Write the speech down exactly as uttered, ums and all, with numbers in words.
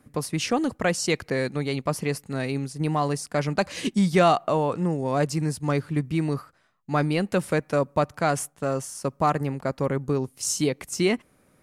посвященных про секты, ну, я непосредственно им занималась, скажем так, и я, ну, один из моих любимых моментов — это подкаст с парнем, который был в секте.